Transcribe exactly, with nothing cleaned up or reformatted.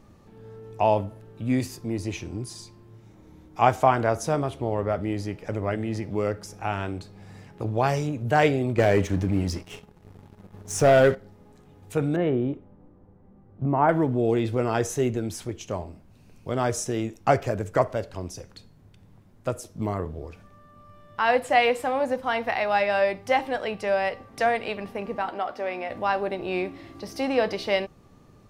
of youth musicians, I find out so much more about music and the way music works and the way they engage with the music. So for me, my reward is when I see them switched on. When I see, okay, they've got that concept. That's my reward. I would say if someone was applying for A Y O, definitely do it. Don't even think about not doing it. Why wouldn't you? Just do the audition.